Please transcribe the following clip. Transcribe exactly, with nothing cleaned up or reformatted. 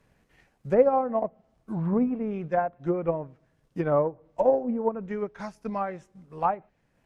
They are not really that good of, you know, oh, you want to do a customized life.